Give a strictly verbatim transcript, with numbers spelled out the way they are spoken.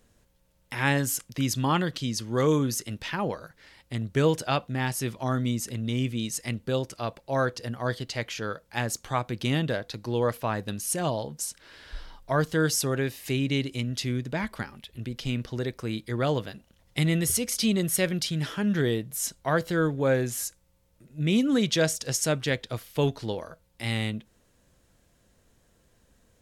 as these monarchies rose in power and built up massive armies and navies and built up art and architecture as propaganda to glorify themselves, Arthur sort of faded into the background and became politically irrelevant. And in the sixteen and seventeen hundreds, Arthur was mainly just a subject of folklore and